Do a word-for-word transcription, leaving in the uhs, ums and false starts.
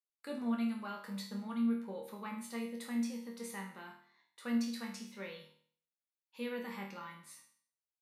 Good morning and welcome to the morning report for Wednesday the twentieth of December twenty twenty-three. Here are the headlines.